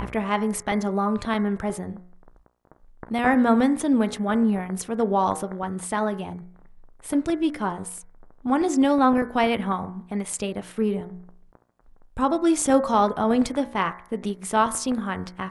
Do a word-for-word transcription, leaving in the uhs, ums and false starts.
after having spent a long time in prison. There are moments in which one yearns for the walls of one's cell again, simply because one is no longer quite at home in a state of freedom. Probably so called owing to the fact that the exhausting hunt after